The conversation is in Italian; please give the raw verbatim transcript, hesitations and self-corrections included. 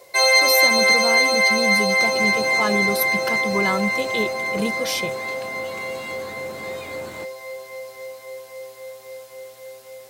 Possiamo trovare l'utilizzo di tecniche quali lo spiccato volante e ricochet.